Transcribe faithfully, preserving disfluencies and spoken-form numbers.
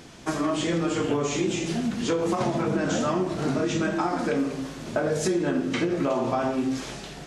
Mam przyjemność ogłosić, że uchwałą wewnętrzną daliśmy aktem elekcyjnym dyplom pani